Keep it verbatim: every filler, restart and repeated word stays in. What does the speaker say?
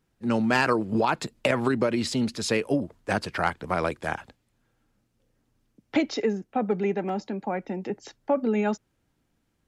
no matter what, everybody seems to say, oh, that's attractive. I like that. Pitch is probably the most important. It's probably also